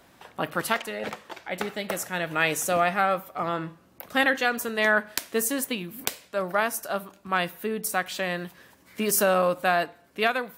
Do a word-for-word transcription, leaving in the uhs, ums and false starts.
like protected, I do think is kind of nice. So I have um, planter gems in there. This is the the rest of my food section. These, so that the other